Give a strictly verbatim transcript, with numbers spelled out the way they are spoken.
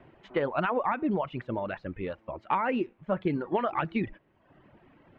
still, and I, I've been watching some old S M P Earth V O Ds. I fucking want to, I dude.